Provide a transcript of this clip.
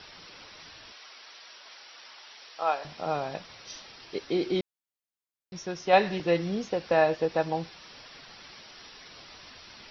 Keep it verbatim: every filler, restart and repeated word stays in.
Ouais, ouais, ouais. Et, et, et vie sociale, des amis, ça t'a, ça t'a manqué?